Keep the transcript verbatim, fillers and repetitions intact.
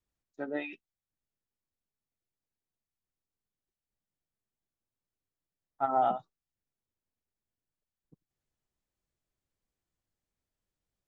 चले। हाँ